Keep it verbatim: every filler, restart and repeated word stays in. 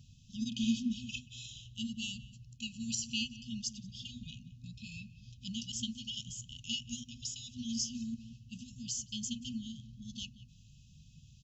You would be hearing. And that a verse faith comes through hearing, okay? And that was something else. I, I, there were so often ones who, a verse, and something will, will like,